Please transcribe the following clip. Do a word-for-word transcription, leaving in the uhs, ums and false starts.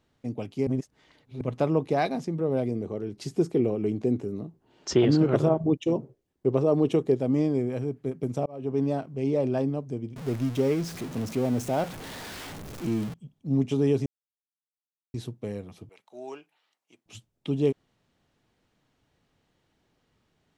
en cualquier reportar lo que hagan, siempre habrá alguien mejor. El chiste es que lo, lo intentes, ¿no? Sí, A mí eso me es pasaba verdad. mucho, me pasaba mucho que también eh, pe- pensaba, yo venía, veía el lineup de, vi- de D Js que- con los que iban a estar y muchos de ellos sí súper, súper cool. Y pues tú llegas